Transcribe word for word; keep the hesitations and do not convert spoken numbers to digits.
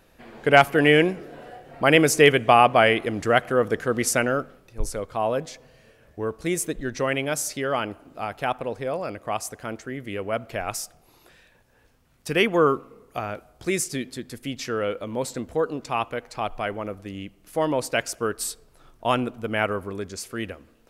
Good afternoon. My name is David Bobb. I am director of the Kirby Center at Hillsdale College. We're pleased that you're joining us here on uh, Capitol Hill and across the country via webcast. Today we're uh, pleased to, to, to feature a, a most important topic taught by one of the foremost experts on the matter of religious freedom.